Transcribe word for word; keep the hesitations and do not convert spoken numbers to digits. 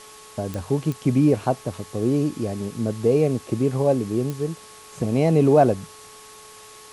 فده اخوك الكبير حتى، فالطبيعي يعني مبدئيا الكبير هو اللي بينزل. ثانيا الولد